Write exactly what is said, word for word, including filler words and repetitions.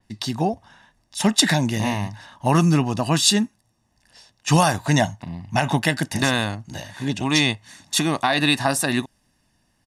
지키고 솔직한 게 음. 어른들보다 훨씬 좋아요. 그냥 음. 맑고 깨끗해서. 네. 네, 그게 좋지. 우리 지금 아이들이 다섯 살 일곱